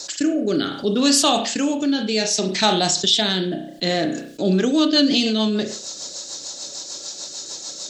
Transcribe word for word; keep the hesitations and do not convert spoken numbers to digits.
sakfrågorna. Och då är sakfrågorna det som kallas för kärnområden eh, inom